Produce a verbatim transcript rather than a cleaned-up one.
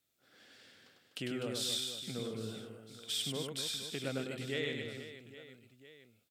givet os noget smukt, et eller andet ideal,